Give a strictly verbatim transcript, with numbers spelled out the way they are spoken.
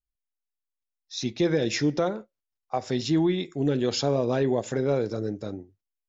Si queda eixuta, afegiu-hi una llossada d'aigua freda de tant en tant.